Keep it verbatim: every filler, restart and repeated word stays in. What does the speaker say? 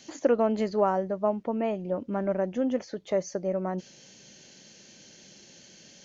Il nostro Don Gesualdo va un po' meglio, ma non raggiunge il successo dei romanzi